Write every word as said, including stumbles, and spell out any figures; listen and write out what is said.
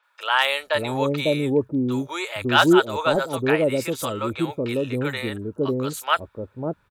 client आनी वकील दोगूय एकाच आदवोगादाचो कायदेशीर सल्लो घेवंक गेल्लेकडेन अकस्मात